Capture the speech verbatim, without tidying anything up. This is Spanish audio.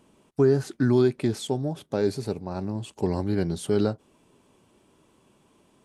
Pues lo de que somos países hermanos, Colombia y Venezuela,